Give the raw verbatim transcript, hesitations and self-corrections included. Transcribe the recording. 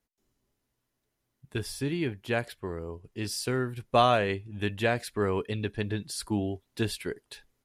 The City of Jacksboro is served by the Jacksboro Independent School District.